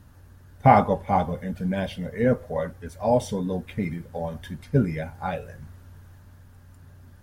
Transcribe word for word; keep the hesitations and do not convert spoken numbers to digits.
Pago Pago International Airport is also located on Tutuila Island.